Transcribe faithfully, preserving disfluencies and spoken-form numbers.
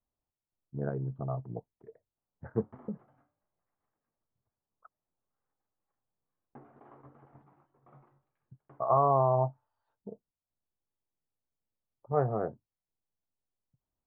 狙い目かなと思って。ああ、はいはい。